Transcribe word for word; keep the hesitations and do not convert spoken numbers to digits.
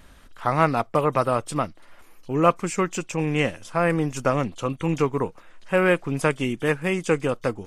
강한 압박을 받아왔지만 올라프 숄츠 총리의 사회민주당은 전통적으로 해외 군사 개입에 회의적이었다고